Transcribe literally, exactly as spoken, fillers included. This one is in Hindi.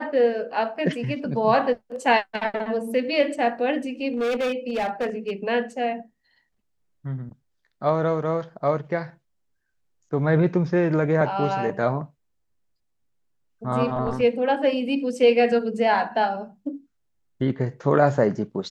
आपका जीके तो बहुत अच्छा है, मुझसे भी अच्छा है, पर जीके मेरे थी, आपका जीके इतना अच्छा है। हम्म। और और और और क्या? तो मैं भी तुमसे लगे हाथ पूछ आ, लेता हूँ। जी हाँ, पूछिए, थोड़ा सा इजी पूछिएगा जो मुझे आता हो। ठीक है, थोड़ा सा इजी पूछता